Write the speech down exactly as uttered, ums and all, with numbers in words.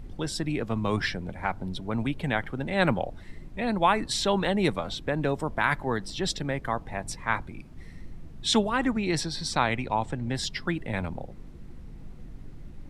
multiplicity of emotion that happens when we connect with an animal, and why so many of us bend over backwards just to make our pets happy. So why do we as a society often mistreat animals?